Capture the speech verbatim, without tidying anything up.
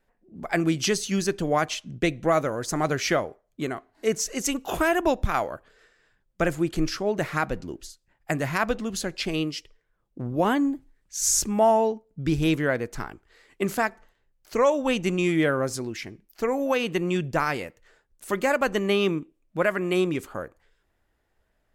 and we just use it to watch Big Brother or some other show. You know, it's it's incredible power. But if we control the habit loops, and the habit loops are changed one small behavior at a time. In fact, throw away the New Year resolution. Throw away the new diet. Forget about the name, whatever name you've heard.